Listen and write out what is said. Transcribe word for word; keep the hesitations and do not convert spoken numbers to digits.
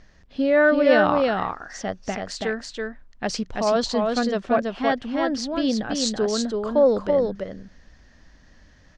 Here, Here we, are, we are, said Baxter, said Baxter, as he paused, as he paused in front of what had once been a stone, stone coal bin. bin.